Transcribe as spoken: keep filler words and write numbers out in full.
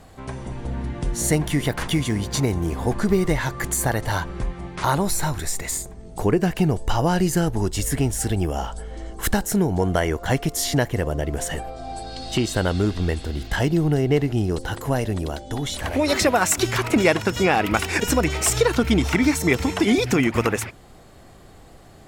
せんきゅうひゃくきゅうじゅういちねんに北米で発掘されたアロサウルスです。これだけのパワーリザーブを実現するにはふたつの問題を解決しなければなりません。小さなムーブメントに大量のエネルギーを蓄えるにはどうしたらいい？翻訳者は好き勝手にやる時があります。つまり好きな時に昼休みを取っていいということです。